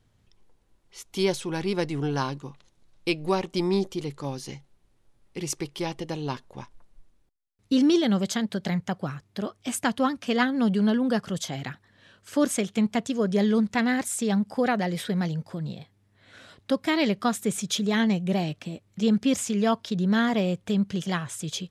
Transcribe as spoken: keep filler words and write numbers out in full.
Stia sulla riva di un lago e guardi miti le cose, rispecchiate dall'acqua. Il millenovecentotrentaquattro è stato anche l'anno di una lunga crociera, forse il tentativo di allontanarsi ancora dalle sue malinconie. Toccare le coste siciliane e greche, riempirsi gli occhi di mare e templi classici,